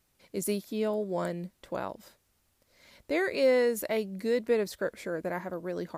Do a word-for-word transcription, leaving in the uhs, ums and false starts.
Ezekiel one twelve. There is a good bit of scripture that I have a really